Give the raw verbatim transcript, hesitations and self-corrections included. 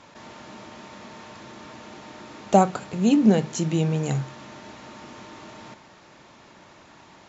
так видно тебе меня